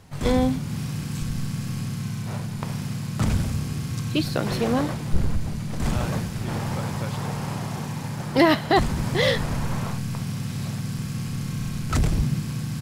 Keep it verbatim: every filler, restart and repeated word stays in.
Eh. Ci sto insieme? Ah, sì, fare